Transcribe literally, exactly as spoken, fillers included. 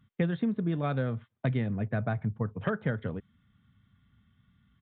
Because there seems to be a lot of, again, like that back and forth with her character.